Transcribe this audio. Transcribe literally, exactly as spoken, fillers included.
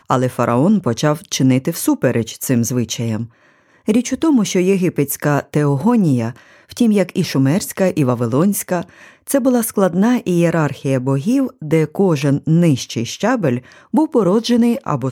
Але фараон почав чинити всупереч цим звичаям. Річ у тому, що єгипетська теогонія, втім як і шумерська, і вавилонська, це була складна ієрархія богів, де кожен нижчий щабель був породжений або